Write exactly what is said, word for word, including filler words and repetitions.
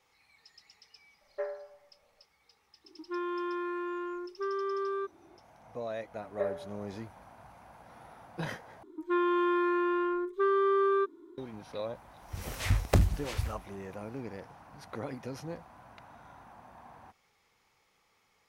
By heck, that road's noisy. Building site. Still, it's lovely here though, look at it. It's great, doesn't it?